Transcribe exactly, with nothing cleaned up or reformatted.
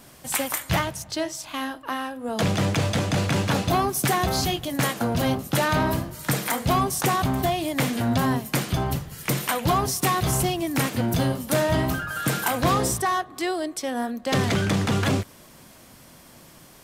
I said that's just how I roll. I won't stop shaking like a wet dog. I won't stop playing in the mud. I won't stop singing like a bluebird. I won't stop doing till I'm done. I'm